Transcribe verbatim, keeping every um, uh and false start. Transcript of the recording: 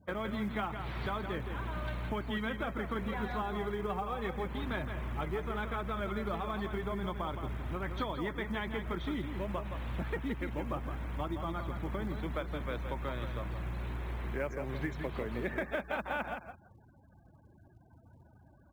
Rodinka, čaute. Fotíme sa pri chodníku slávy v Lidl Havane, fotíme. A kde to nachádzame v Lidl Havane pri Domino Parku? No tak čo, je pekne aj keď prší? Bomba. Je bomba. Mladý pán ako, spokojný? Super, super, spokojný som. Ja som vždy spokojný.